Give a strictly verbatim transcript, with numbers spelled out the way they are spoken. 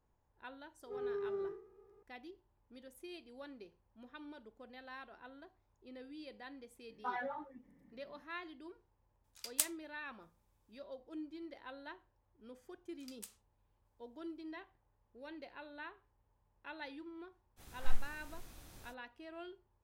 Allah so wona Allah kadi miɗo seeɗi wonde Muhammadu ko nelaɗo Allah ina wiye dande seedi nde o haali ɗum o yammirama yo o gondinde Allah no fottiri ni o gondina wonde Allah ala yumma ala baaba ala kerol